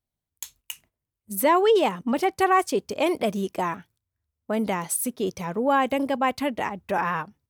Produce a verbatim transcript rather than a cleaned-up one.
Zawiya matattara ce ta ‘yan ɗariƙa wanda suke taruwa don gabatar da addu'a.